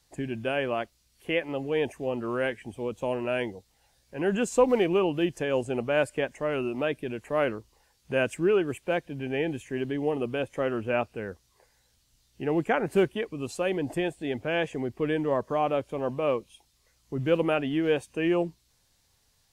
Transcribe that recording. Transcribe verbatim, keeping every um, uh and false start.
to today, like canting the winch one direction so it's on an angle. And there's just so many little details in a Bass Cat trailer that make it a trailer that's really respected in the industry to be one of the best trailers out there. You know, we kind of took it with the same intensity and passion we put into our products on our boats. We built them out of U S steel.